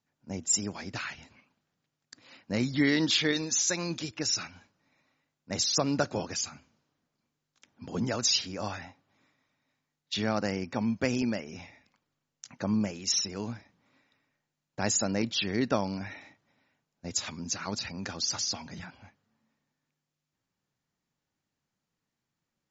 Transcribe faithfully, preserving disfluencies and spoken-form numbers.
你至偉大，你完全聖潔嘅神，你信得過嘅神，滿有慈愛。主，我哋咁卑微，咁微小，但係神你主動嚟尋找拯救失喪嘅人。